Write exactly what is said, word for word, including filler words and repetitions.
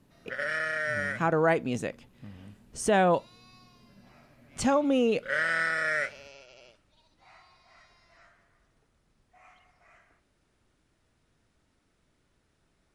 how to write music. Mm-hmm. So tell me,